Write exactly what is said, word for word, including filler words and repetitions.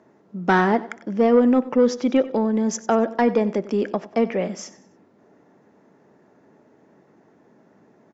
but there were no clues to the owners or identity of address.